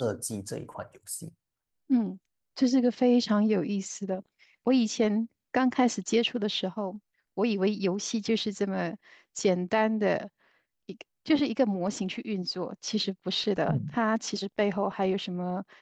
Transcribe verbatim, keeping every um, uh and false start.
设计这一款游戏。嗯，这是个非常有意思的。我以前刚开始接触的时候，我以为游戏就是这么简单的一个，就是一个模型去运作，其实不是的，嗯它其实背后还有什么